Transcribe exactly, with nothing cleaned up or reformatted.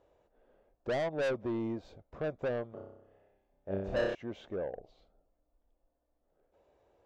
Download these, print them, and test your skills.